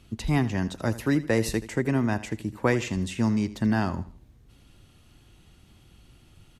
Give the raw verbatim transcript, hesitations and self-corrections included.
Tangent are three basic trigonometric equations you'll need to know.